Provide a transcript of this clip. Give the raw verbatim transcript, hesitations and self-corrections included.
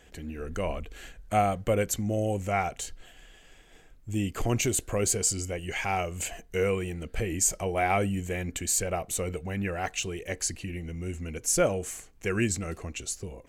and you're a god. Uh, but it's more that the conscious processes that you have early in the piece allow you then to set up so that when you're actually executing the movement itself, there is no conscious thought.